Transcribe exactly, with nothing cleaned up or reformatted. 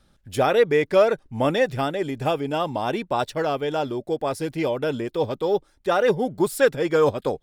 જ્યારે બેકર મને ધ્યાને લીધા વિના મારી પાછળ આવેલા લોકો પાસેથી ઓર્ડર લેતો હતો ત્યારે હું ગુસ્સે થઈ ગયો હતો.